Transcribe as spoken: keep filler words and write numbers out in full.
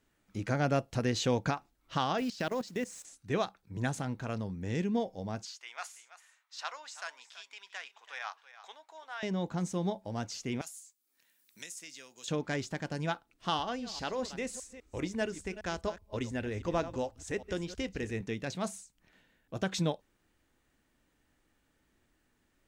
いかがだったでしょうか。はい、社労士です。では皆さんからのメールもお待ちしています。社労士さんに聞いてみたいことやこのコーナーへの感想もお待ちしています。メッセージをご紹介した方にははい、社労士ですオリジナルステッカーとオリジナルエコバッグをセットにしてプレゼントいたします。私の